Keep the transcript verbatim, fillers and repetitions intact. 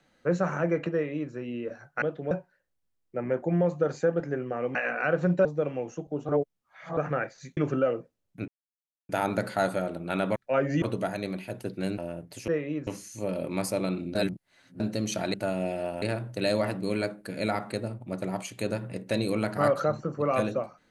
بس حاجه كده ايه زي علامات ومدى لما يكون مصدر ثابت للمعلومات، عارف انت مصدر موثوق وصحيح. ده احنا عايزينه في اللعبه. انت عندك حاجة فعلا. انا عايزين برضو بعاني من حتة ان انت تشوف ايه مثلا انت تمشي عليها، تلاقي واحد بيقول لك العب كده وما تلعبش كده، التاني يقول لك اه عكس، خفف والعب التالت صح.